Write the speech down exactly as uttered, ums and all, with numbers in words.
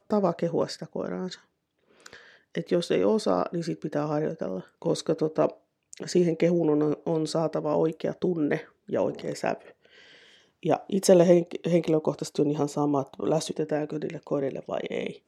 tava kehua sitä koiraansa. Että jos ei osaa, niin sit pitää harjoitella, koska tota, siihen kehuun on, on saatava oikea tunne ja oikea sävy. Ja itselle henk- henkilökohtaisesti on ihan sama, että lässytetäänkö niille koirille vai ei.